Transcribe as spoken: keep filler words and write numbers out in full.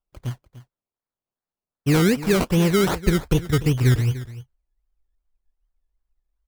Но нет, я остановилась перед прикрытой дверью.